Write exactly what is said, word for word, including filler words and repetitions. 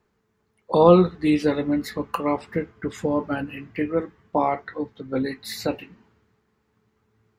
All these elements were crafted to form an integral part of the village setting.